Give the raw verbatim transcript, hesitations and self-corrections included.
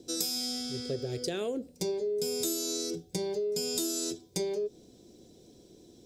You play back down.